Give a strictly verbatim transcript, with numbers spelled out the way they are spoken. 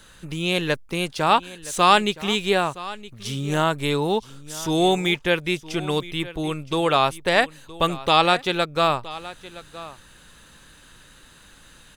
दियें ल'त्तें चा साह् निकली गेआ जि'यां गै ओह् सौ मीटर दी चनौतीपूर्ण दौड़ा आस्तै पंगताला च लग्गा।